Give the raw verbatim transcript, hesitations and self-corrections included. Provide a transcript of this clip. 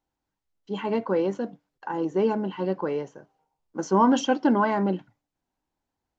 في حاجة كويسة بت عايزاه يعمل حاجة كويسة، بس هو مش شرط إن هو يعملها.